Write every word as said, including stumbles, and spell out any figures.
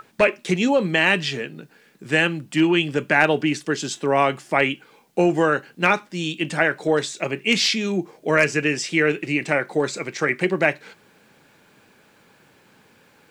But can you imagine them doing the Battle Beast versus Throg fight over not the entire course of an issue, or as it is here, the entire course of a trade paperback,